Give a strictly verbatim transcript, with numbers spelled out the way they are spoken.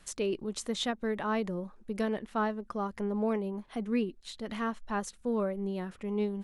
state which the shepherd idyll, begun at five o'clock in the morning, had reached at half past four in the afternoon.